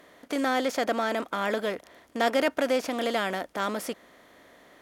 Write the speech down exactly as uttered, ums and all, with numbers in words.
നാല് ശതമാനം ആളുകൾ നഗരപ്രദേശങ്ങളിലാണ് താമസിക്കുന്നത്.